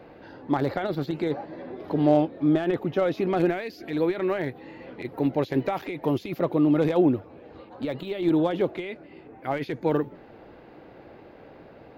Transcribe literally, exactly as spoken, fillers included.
más lejanos, así que, como me han escuchado decir más de una vez, el gobierno es eh, con porcentaje, con cifras, con números de a uno. Y aquí hay uruguayos que a veces por